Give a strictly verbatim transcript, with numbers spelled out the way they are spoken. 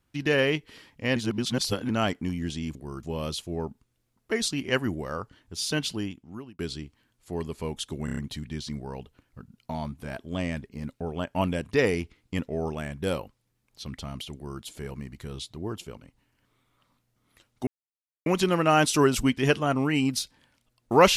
day, and the business Sunday night, New Year's Eve word was for basically everywhere, essentially really busy for the folks going to Disney World on that land in Orla- on that day in Orlando. Sometimes the words fail me because the words fail me. Going to number nine story this week, the headline reads, Russia